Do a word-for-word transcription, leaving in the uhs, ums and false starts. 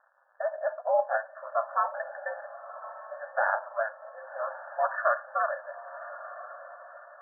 This is open to the public viewing in that when you use for short services.